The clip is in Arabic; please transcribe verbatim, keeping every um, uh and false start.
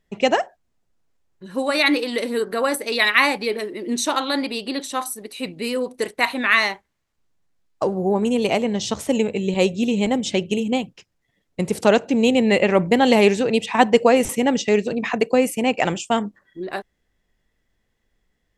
كده. هو يعني ال- الجواز يعني عادي، ان شاء الله ان بيجي لك شخص بتحبيه وبترتاحي معاه. وهو مين اللي قال ان الشخص اللي اللي هيجي لي هنا مش هيجي لي هناك؟ انت افترضتي منين ان ربنا اللي هيرزقني بحد كويس هنا مش هيرزقني بحد كويس هناك؟ انا مش فاهمه.